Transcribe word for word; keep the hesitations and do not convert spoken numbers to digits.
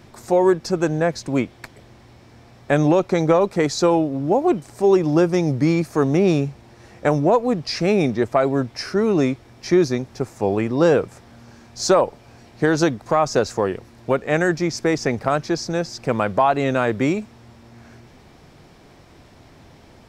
forward to the next week and look and go, okay, so what would fully living be for me? And what would change if I were truly choosing to fully live? So here's a process for you. What energy, space, and consciousness can my body and I be?